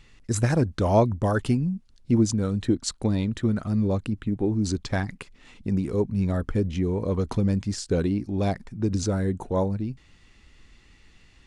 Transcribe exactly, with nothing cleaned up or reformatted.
"Is that a dog barking?" he was known to exclaim to an unlucky pupil whose attack in the opening arpeggio of a Clementi study lacked the desired quality.